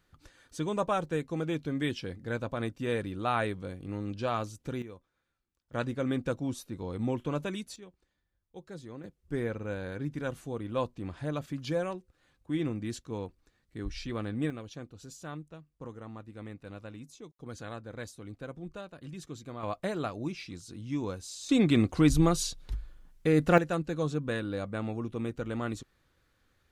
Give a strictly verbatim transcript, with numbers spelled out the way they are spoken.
Seconda parte, come detto invece, Greta Panettieri live in un jazz trio radicalmente acustico e molto natalizio, occasione per ritirar fuori l'ottima Ella Fitzgerald, qui in un disco che usciva nel millenovecentosessanta, programmaticamente natalizio, come sarà del resto l'intera puntata. Il disco si chiamava Ella Wishes You a Singing Christmas e tra le tante cose belle abbiamo voluto mettere le mani su